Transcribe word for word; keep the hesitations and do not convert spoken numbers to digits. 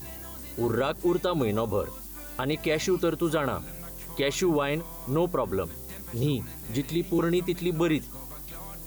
उर्राक उरता म्हयनोभर. आनी कॅश्यू तर तूं जाणा, कॅश्यू वायन नो प्रॉब्लम न्ही, जितली पोरणी तितली बरीच.